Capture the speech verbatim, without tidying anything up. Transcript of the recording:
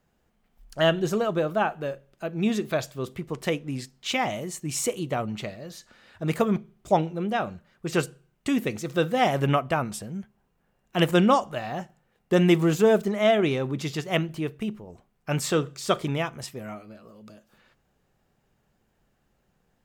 um, there's a little bit of that, that at music festivals, people take these chairs, these sit-down chairs, and they come and plonk them down, which does two things. If they're there, they're not dancing. And if they're not there, then they've reserved an area which is just empty of people. And so sucking the atmosphere out of it a little bit.